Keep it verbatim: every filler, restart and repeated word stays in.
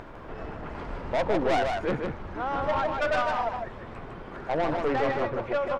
Walk away. No, I want to please don't go to the kill the